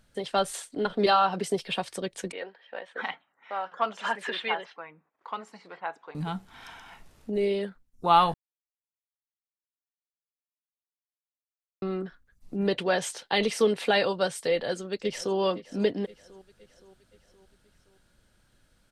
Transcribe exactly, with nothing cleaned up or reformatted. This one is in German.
Ich war's nach einem Jahr habe ich es nicht geschafft, zurückzugehen. Ich weiß nicht. War, Konntest war zu schwierig. Konntest nicht übers Herz bringen, ha? Nee. Wow. Midwest. Eigentlich so ein Flyover State, also wirklich so mitten.